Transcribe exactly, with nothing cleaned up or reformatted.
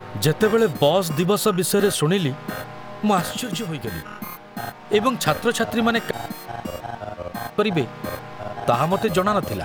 ଯେତେବେଳେ ବସ୍ ଦିବସ ବିଷୟରେ ଶୁଣିଲି ମୁଁ ଆଶ୍ଚର୍ଯ୍ୟ ହୋଇଗଲି ଏବଂ ଛାତ୍ରଛାତ୍ରୀମାନେ କରିବେ ତାହା ମୋତେ ଜଣା ନଥିଲା।